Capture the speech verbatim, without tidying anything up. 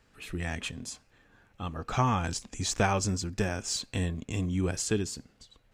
reactions um, or caused these thousands of deaths in, in U S citizens.